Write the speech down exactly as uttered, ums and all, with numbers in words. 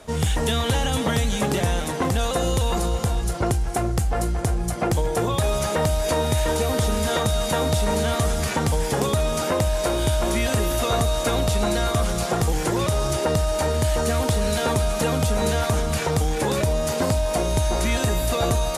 Don't let them bring you down, no. Oh, oh, don't you know, don't you know? Oh, oh, beautiful, don't you know? Oh, oh, don't you know, don't you know? Oh, oh, beautiful.